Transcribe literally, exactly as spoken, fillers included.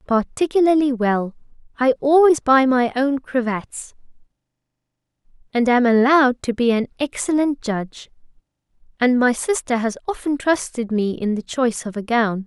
particularly well. I always buy my own cravats, and am allowed to be an excellent judge. And my sister has often trusted me in the choice of a gown.